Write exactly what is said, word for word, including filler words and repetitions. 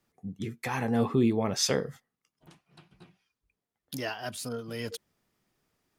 you've got to know who you want to serve. Yeah, absolutely. It's